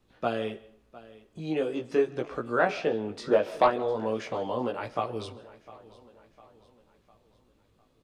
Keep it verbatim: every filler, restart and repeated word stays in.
But, you know, it, the, the progression to that final emotional moment I thought was